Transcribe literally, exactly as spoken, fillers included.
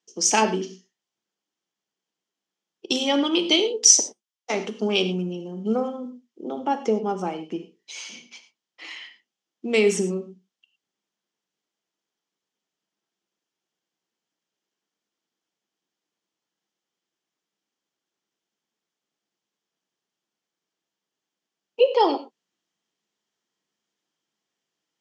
sabe? E eu não me dei muito certo com ele, menina. Não, não bateu uma vibe. Mesmo. Então,